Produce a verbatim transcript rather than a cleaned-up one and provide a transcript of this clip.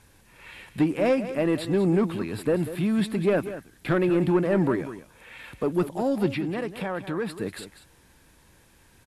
The egg and its new nucleus then fuse together, turning into an embryo. But with all the genetic characteristics